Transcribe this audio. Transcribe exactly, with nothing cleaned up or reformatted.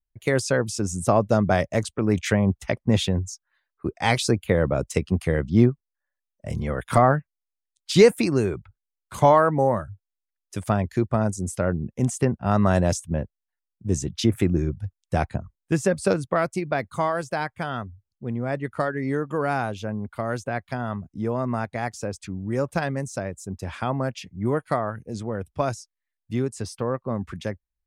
Care services, it's all done by expertly trained technicians who actually care about taking care of you and your car. Jiffy Lube, car more. To find coupons and start an instant online estimate, visit jiffy lube dot com. This episode is brought to you by cars dot com. When you add your car to your garage on cars dot com, you'll unlock access to real-time insights into how much your car is worth. Plus, view its historical and projected